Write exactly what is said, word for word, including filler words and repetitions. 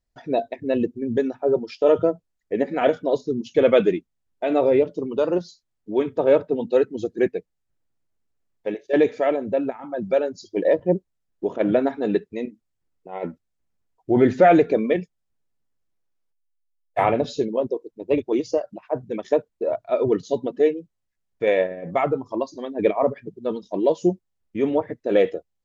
احنا احنا الاثنين بينا حاجه مشتركه، ان احنا عرفنا اصل المشكله بدري. انا غيرت المدرس وانت غيرت من طريقه مذاكرتك، فلذلك فعلا ده اللي عمل بالانس في الاخر، وخلانا احنا الاثنين نعدي. وبالفعل كملت على نفس المواد وكانت نتائج كويسه لحد ما خدت اول صدمه تاني. فبعد ما خلصنا منهج العربي، احنا كنا بنخلصه يوم واحد ثلاثة،